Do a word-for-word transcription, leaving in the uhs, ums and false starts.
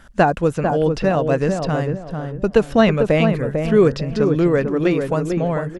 That was an that old was tale, an old by, this tale by this time, but the flame, but the of, flame anger of anger threw it into lurid relief once more.